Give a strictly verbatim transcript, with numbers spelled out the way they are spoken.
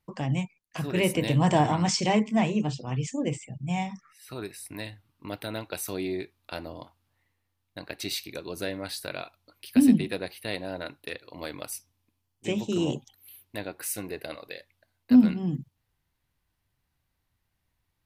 とかね、そう隠れててですね。まだあんまうん。知られてないいい場所がありそうですよね。そうですね。またなんかそういう、あの、なんか知識がございましたら聞かせていうん。ただきたいななんて思います。で、ぜひ、僕も長く住んでたので、うん多分うん。